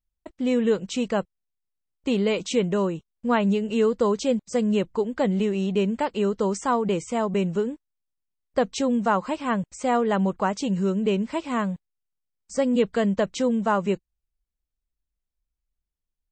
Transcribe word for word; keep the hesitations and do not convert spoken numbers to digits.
Lưu lượng truy cập. Tỷ lệ chuyển đổi. Ngoài những yếu tố trên, doanh nghiệp cũng cần lưu ý đến các yếu tố sau để ét e o bền vững. Tập trung vào khách hàng, ét e o là một quá trình hướng đến khách hàng. Doanh nghiệp cần tập trung vào việc